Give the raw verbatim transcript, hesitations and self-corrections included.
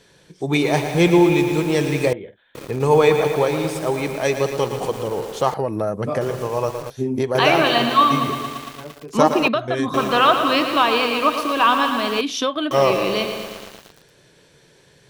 وبيأهله للدنيا اللي جايه، ان هو يبقى كويس او يبقى يبطل مخدرات. صح ولا بتكلم في غلط؟ يبقى ده ايوه، احسن لان هو بكتير. ممكن صح يبطل ب- مخدرات ويطلع ي- يروح سوق العمل ما يلاقيش شغل اه فيلاقي.